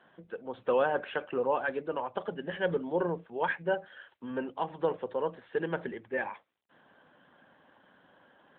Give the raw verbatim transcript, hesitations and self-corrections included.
مستواها بشكل رائع جدا، واعتقد ان احنا بنمر في واحدة من افضل فترات السينما في الابداع.